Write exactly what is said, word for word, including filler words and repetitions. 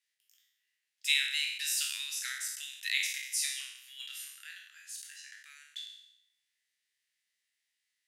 Der Weg bis zum Ausgangspunkt der Expedition wurde von einem Eisbrecher gebahnt.